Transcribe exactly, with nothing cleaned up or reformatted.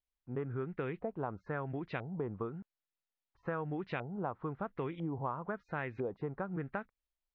nên hướng tới cách làm S E O mũ trắng bền vững. S E O mũ trắng là phương pháp tối ưu hóa website dựa trên các nguyên tắc